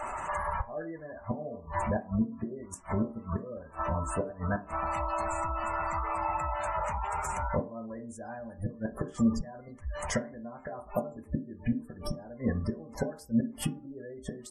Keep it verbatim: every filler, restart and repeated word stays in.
Partying at home. That new Biggs looking good on Friday night. Over on Ladies Island, Hillnet Christian Academy trying to knock off undefeated Buford Academy, and Dylan Clark's the new Q B at H H